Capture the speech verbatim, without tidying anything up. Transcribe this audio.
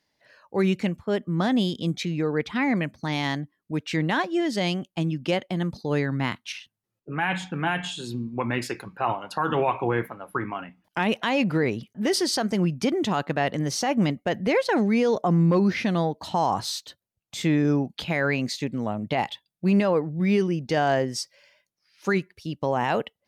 Or you can put money into your retirement plan, which you're not using, and you get an employer match. The match, the match is what makes it compelling. It's hard to walk away from the free money. I, I agree. This is something we didn't talk about in the segment, but there's a real emotional cost to carrying student loan debt. We know it really does freak people out.